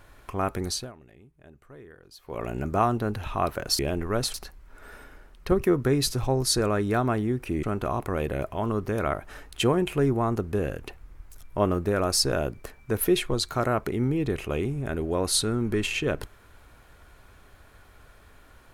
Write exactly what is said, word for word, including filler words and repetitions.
clapping ceremony, and prayers for an abundant harvest and rest. Tokyo-based wholesaler Yamayuki and operator Onodera jointly won the bid. Onodera said the fish was cut up immediately and will soon be shipped.